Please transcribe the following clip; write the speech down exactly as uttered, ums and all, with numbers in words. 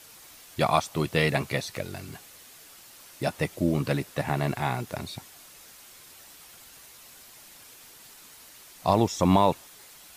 ja astui teidän keskellenne, ja te kuuntelitte hänen ääntänsä. Alussa Malt